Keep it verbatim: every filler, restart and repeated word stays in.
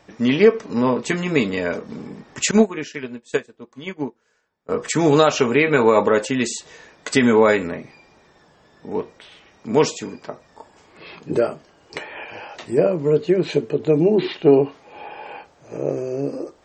нелеп, но тем не менее, почему вы решили написать эту книгу? Почему в наше время вы обратились к теме войны? Вот, можете вы так? Да. Я обратился потому, что э,